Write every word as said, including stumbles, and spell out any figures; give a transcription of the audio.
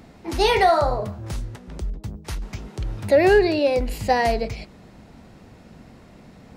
Zero. Through the inside.